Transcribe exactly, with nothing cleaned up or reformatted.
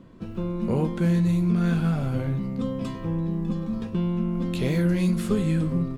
Opening my heart, caring for you.